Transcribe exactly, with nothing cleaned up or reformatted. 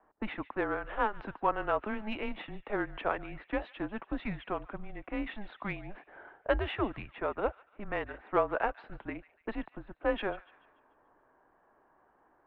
They shook their own hands at one another in the ancient Terran Chinese gesture that was used on communication screens, and assured each other, Jimenez rather absently, that it was a pleasure.